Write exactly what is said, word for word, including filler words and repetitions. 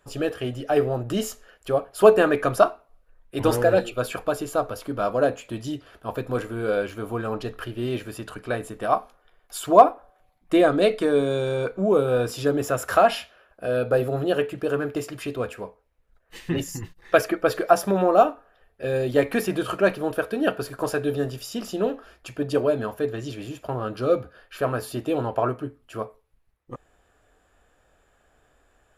centimètres et il dit I want this, tu vois, soit t'es un mec comme ça, et dans ce cas-là, Ouais. tu vas surpasser ça parce que bah voilà, tu te dis, en fait, moi je veux, euh, je veux voler en jet privé, je veux ces trucs-là, et cetera. Soit t'es un mec euh, où euh, si jamais ça se crache, euh, bah ils vont venir récupérer même tes slips chez toi, tu vois. Et c- parce que, parce que à ce moment-là, il y a que ces deux trucs-là qui vont te faire tenir. Parce que quand ça devient difficile, sinon, tu peux te dire, ouais, mais en fait, vas-y, je vais juste prendre un job, je ferme la société, on n'en parle plus, tu vois.